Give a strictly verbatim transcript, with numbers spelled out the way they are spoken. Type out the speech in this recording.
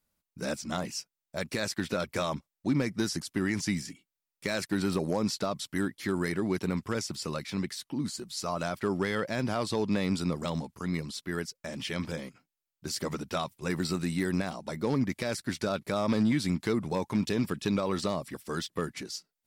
That's nice. At Caskers dot com, we make this experience easy. Caskers is a one-stop spirit curator with an impressive selection of exclusive, sought-after, rare, and household names in the realm of premium spirits and champagne. Discover the top flavors of the year now by going to Caskers dot com and using code welcome ten for ten dollars off your first purchase.